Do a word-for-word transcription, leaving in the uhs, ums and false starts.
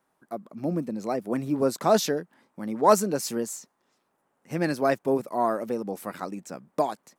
a moment in his life when he was kosher, when he wasn't a sris, him and his wife both are available for chalitza. But